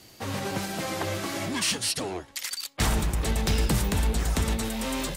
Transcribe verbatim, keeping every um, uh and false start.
We should start.